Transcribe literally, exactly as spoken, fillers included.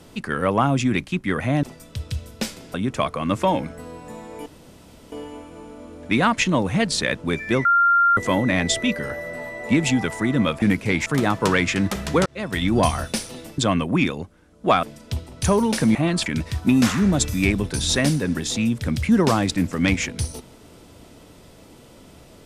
Speaker allows you to keep your hand while you talk on the phone. The optional headset with built-in microphone and speaker gives you the freedom of communication-free operation wherever you are. It's on the wheel, while total communication means you must be able to send and receive computerized information.